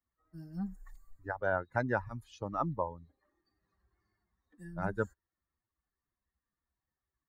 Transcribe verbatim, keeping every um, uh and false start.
Mhm. Ja, aber er kann ja Hanf schon anbauen. Er hat ja